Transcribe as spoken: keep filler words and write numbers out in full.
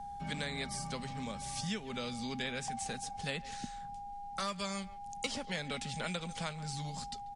Ich bin dann jetzt, glaube ich, Nummer vier oder so, der das jetzt let's playt. Aber ich habe mir einen deutlich anderen Plan gesucht